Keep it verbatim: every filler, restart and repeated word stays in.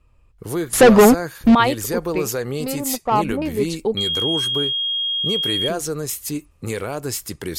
В их глазах нельзя было заметить ни любви, ни дружбы, ни привязанности, ни радости при